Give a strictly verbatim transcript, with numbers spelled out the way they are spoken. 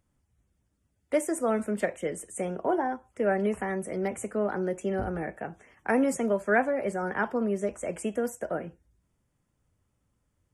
This is Lauren from Churches saying hola to our new fans in Mexico and Latino America. Our new single Forever is on Apple Music's Éxitos de Hoy.